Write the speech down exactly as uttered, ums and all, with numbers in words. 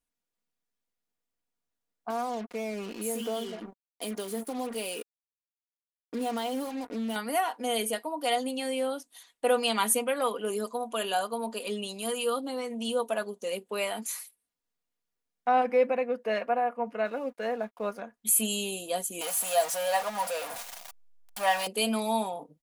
Ah, ok. Y entonces. Sí, entonces como que mi mamá dijo, mi mamá me, da- me decía como que era el niño Dios, pero mi mamá siempre lo, lo dijo como por el lado como que el niño Dios me bendijo para que ustedes puedan. Ah, ok, para que ustedes, para comprarles a ustedes las cosas. Sí, así decía, o sea, era como que realmente no.